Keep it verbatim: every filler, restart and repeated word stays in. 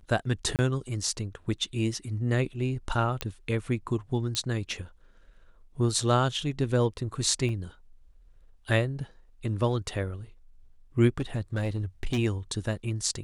that maternal instinct which is innately part of every good woman's nature, was largely developed in Christina, and, involuntarily, Rupert had made an appeal to that instinct.